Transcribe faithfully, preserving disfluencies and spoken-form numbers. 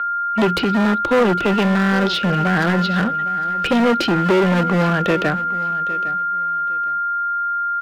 Jotic mapol pe gimaro cing baraja pien ni tic bedo madwong adada.